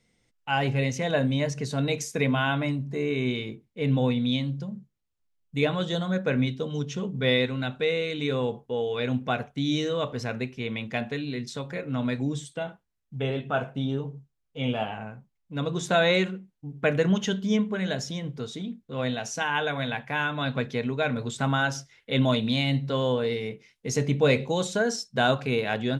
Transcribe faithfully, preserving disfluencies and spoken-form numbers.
A diferencia de las mías que son extremadamente en movimiento. Digamos, yo no me permito mucho ver una peli o, o ver un partido, a pesar de que me encanta el, el soccer, no me gusta ver el partido en la... No me gusta ver, perder mucho tiempo en el asiento, ¿sí? O en la sala, o en la cama, o en cualquier lugar. Me gusta más el movimiento, eh, ese tipo de cosas, dado que ayudan